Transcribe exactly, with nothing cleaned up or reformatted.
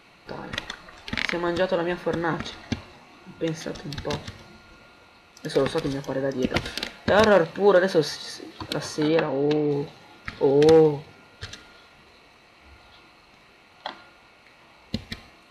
Dai, si è mangiato la mia fornace. Pensate un po'. Adesso lo so che mi appare da dietro. Terror pure, adesso la sera. Oh. Oh.